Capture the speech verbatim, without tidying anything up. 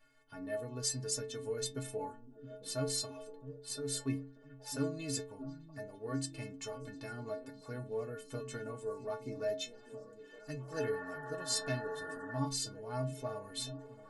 I never listened to such a voice before. So soft, so sweet, so musical, and the words came dropping down like the clear water filtering over a rocky ledge, and glittering like little spangles over moss and wild flowers.